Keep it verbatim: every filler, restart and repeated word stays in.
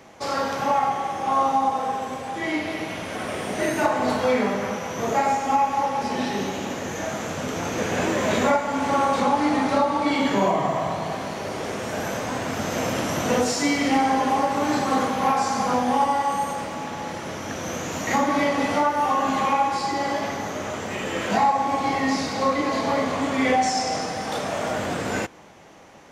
Let's see now, Marcus, Michael crosses the line. Coming in front on the opposite. Now he is working his way through the S.